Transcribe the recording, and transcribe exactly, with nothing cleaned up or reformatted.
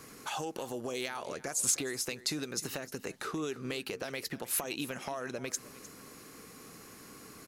hope of a way out. Like, that's the scariest thing to them, is the fact that they could make it. That makes people fight even harder. That makes